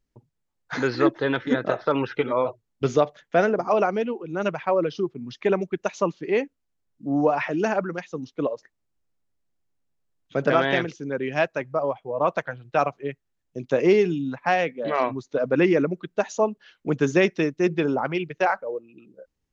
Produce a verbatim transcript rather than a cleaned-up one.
بالظبط، هنا فيها تحصل مشكله اه. بالظبط. فانا اللي بحاول اعمله ان انا بحاول اشوف المشكله ممكن تحصل في ايه واحلها قبل ما يحصل مشكله اصلا. فانت بقى تمام. بتعمل سيناريوهاتك بقى وحواراتك عشان تعرف ايه انت ايه الحاجه اه. المستقبليه اللي ممكن تحصل، وانت ازاي ت- تدي للعميل بتاعك او